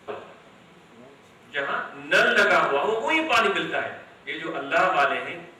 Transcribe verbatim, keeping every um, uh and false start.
जहां नल लगा हुआ वो वही पानी मिलता है। ये जो अल्लाह वाले हैं